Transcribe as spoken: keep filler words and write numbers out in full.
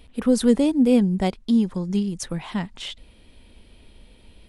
It was within them that evil deeds were hatched.